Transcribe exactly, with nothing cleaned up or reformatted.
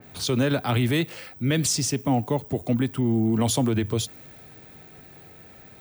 personnel arriver, même si ce n'est pas encore pour combler tout l'ensemble des postes.